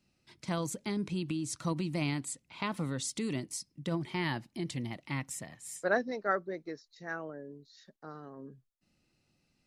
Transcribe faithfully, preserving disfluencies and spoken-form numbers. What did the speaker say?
tells M P B's Kobe Vance half of her students don't have internet access. But I think our biggest challenge um,